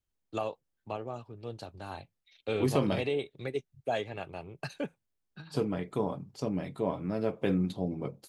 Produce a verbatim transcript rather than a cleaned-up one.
เราบัดว่าคุณต้นจำได้เอออุ้ยสมัยแบบไม่ได้ไม่ได้ไกลขนาดนั้น สมัยก่อนสมัยก่อนน่าจะเป็นธงแบบ